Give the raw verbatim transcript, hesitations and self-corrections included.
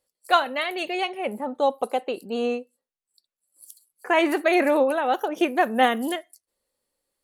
ก่อนหน้านี้ก็ยังเห็นทำตัวปกติดีใครจะไปรู้ล่ะว่าเขาคิดแบบนั้นน่ะ